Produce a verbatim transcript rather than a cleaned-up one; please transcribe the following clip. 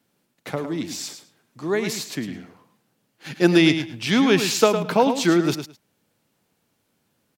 charis, grace to you. In the Jewish subculture, the